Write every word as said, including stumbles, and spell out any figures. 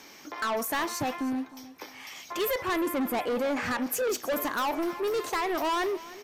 Außer Schecken. Diese Ponys sind sehr edel, haben ziemlich große Augen, mini kleine Ohren